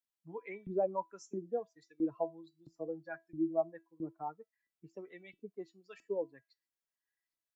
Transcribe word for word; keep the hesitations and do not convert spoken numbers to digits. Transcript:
bu en güzel noktası ne biliyor musun? İşte böyle havuzlu, salıncaklı bilmem ne kurmak abi. İşte bu emeklilik yaşımızda şu olacak işte.